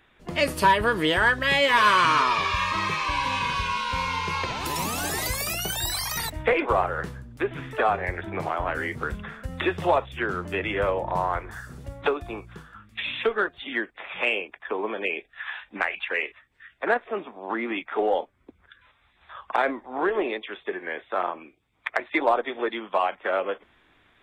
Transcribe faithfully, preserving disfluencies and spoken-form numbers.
It's time for viewer mail! Hey, Rodder. This is Scott Anderson of Mile High Reapers. Just watched your video on dosing sugar to your tank to eliminate nitrate. And that sounds really cool. I'm really interested in this. Um, I see a lot of people that do vodka, but